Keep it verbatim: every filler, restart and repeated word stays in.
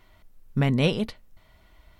Manat